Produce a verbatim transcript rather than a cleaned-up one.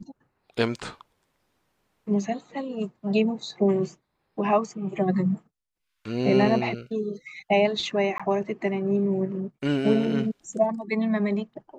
امتى؟ مسلسل جيم اوف ثرونز وهاوس اوف دراجون، لان انا بحب امم الخيال شويه، حوارات التنانين وال... امم والصراع ما بين المماليك